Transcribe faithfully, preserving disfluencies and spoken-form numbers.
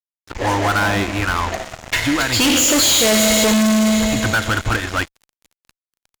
or when I, you know, do anything. Keeps the ship. I think the best way to put it is like